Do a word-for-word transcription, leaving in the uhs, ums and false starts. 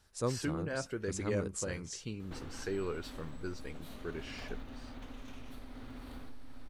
Sometimes, soon after they began Hamlet playing says, teams of sailors from visiting British ships.